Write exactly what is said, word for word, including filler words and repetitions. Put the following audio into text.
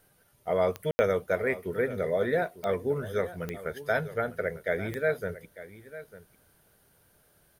A l'altura del carrer Torrent de l'Olla, alguns dels manifestants van trencar vidres d'anticiclons.